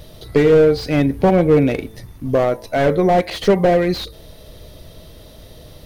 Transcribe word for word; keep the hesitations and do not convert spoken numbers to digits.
pears and pomegranate, but I would like strawberries